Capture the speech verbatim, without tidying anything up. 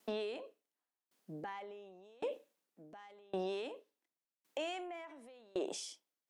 balayer, balayer, émerveiller,